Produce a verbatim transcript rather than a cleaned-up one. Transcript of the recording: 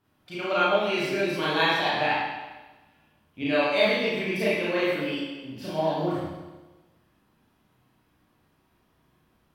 You know what? I'm only as good as my last at bat. You know, everything can be taken away from me tomorrow morning.